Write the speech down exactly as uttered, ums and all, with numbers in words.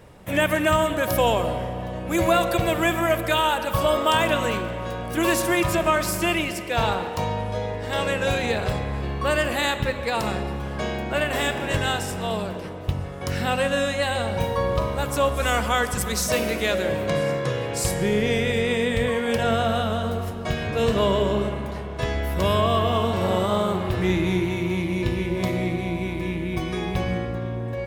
Never known before. We welcome the river of God to flow mightily through the streets of our cities, God. Hallelujah. Let it happen, God. Let it happen in us, Lord. Hallelujah. Let's open our hearts as we sing together. Spirit of the Lord, fall on me.